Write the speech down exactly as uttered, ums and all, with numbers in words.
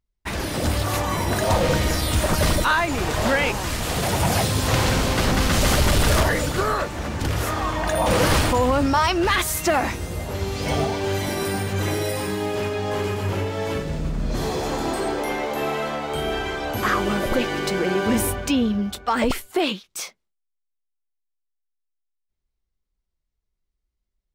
I need a drink! For my master! Our victory was deemed by fate.